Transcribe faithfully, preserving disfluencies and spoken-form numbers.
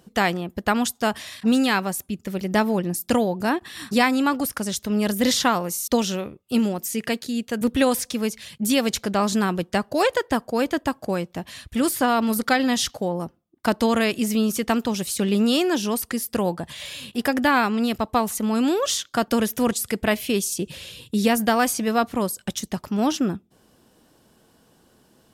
питания, потому что меня воспитывали довольно строго. Я не могу сказать, что мне разрешалось тоже эмоции какие-то выплескивать. Девочка должна быть такой-то, такой-то, такой-то. Плюс музыкальная школа, которая, извините, там тоже все линейно, жестко и строго. И когда мне попался мой муж, который с творческой профессией, и я задала себе вопрос, а что, так можно?